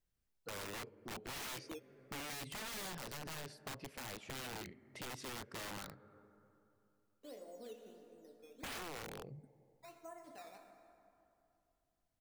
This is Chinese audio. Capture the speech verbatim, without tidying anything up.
呃，我不会是，你就会好像在 Spotify 去听新的歌嘛？对，我会听新的歌。哦。在 Spotify 找到。